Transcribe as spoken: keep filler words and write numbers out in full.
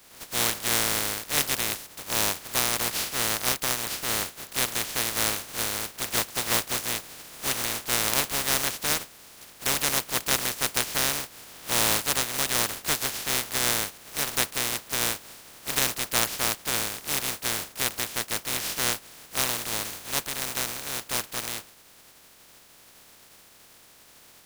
hogy egyrészt a város általános kérdéseivel tudjak foglalkozni, úgy mint alpolgármester, de ugyanakkor természetesen az aradi magyar közösség érdekeit, identitását érintő kérdéseket is állandóan napirenden tartani.